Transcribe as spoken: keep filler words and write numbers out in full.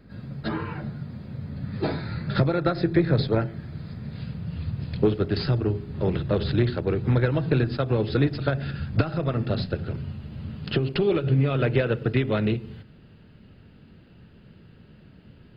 خبره داسې پیښه شوه اوس به د صبر او حوصلې خبرې کوم مګر مخکې له صبر او حوصلې څخه دا خبره هم تاسو ته کړم چې اوس ټوله دنیا لګیا ده په دې باندې